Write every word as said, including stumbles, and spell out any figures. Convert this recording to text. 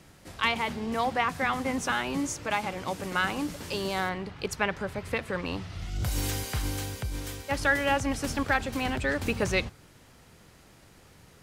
I had no background in signs, but I had an open mind, and it's been a perfect fit for me. I started as an assistant project manager because it